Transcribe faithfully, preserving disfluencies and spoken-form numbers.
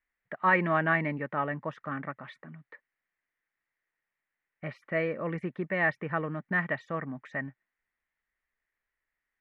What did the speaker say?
ainoa nainen, jota olen koskaan rakastanut. Estei olisi kipeästi halunnut nähdä sormuksen,